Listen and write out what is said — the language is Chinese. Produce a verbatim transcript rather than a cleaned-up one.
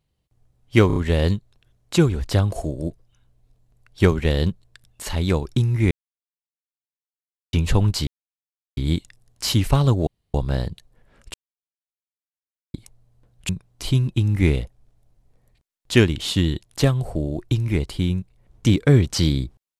有人就有江湖，有人才有音乐。行冲击启发了我我们听音乐。这里是江湖音乐厅第二季